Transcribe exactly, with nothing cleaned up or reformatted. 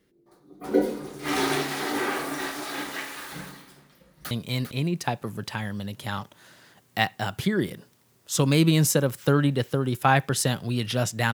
In any type of retirement account, at a period. So maybe instead of thirty to thirty-five percent, we adjust down